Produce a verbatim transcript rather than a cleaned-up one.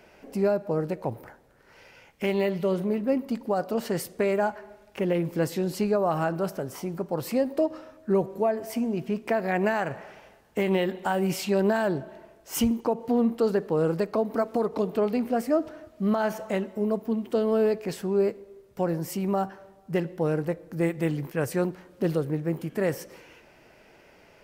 de poder de compra. En el dos mil veinticuatro se espera que la inflación siga bajando hasta el cinco por ciento, lo cual significa ganar en el adicional cinco puntos de poder de compra por control de inflación, más el uno punto nueve que sube por encima del poder de, de, de la inflación del dos mil veintitrés.